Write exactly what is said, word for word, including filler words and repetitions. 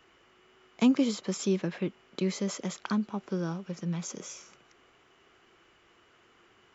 English is perceived by producers as unpopular with the masses